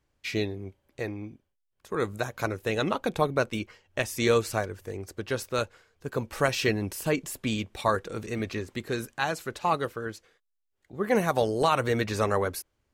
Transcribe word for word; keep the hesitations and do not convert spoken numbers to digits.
and, and sort of that kind of thing. I'm not going to talk about the S E O side of things, but just the, the compression and site speed part of images, because as photographers, we're going to have a lot of images on our website.